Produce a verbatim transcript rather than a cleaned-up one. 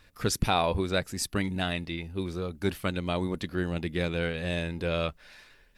Chris Powell, who's actually Spring ninety, who's a good friend of mine. We went to Green Run together, and uh,